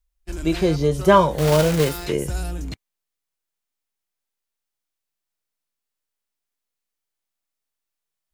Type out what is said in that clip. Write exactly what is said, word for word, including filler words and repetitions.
because you don't want to miss this.